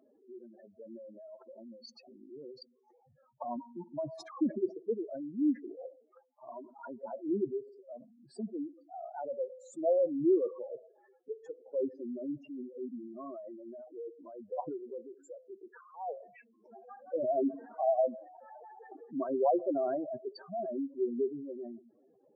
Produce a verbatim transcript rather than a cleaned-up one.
Even had been there now for almost ten years. Um, my story is a little unusual. Um, I got into this um, simply uh, out of a small miracle that took place in nineteen eighty-nine, and that was my daughter was accepted to college. And um, my wife and I, at the time, were living in a